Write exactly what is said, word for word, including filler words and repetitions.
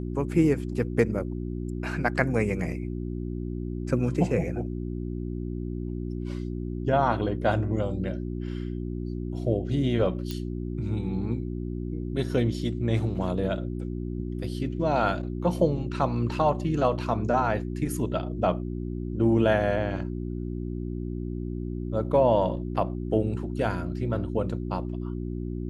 ว่าพี่จะเป็นแบบนักการเมืองยังไง สมมุติเฉยๆนะยากเลยการเมืองเนี่ยโหพี่แบบอืมไม่เคยมีคิดในหัวเลยอะแต่แต่คิดว่าก็คงทำเท่าที่เราทำได้ที่สุดอะแบบดูแล แล้วก็ปรับปรุงทุกอย่างที่มันควรจะปรับอะ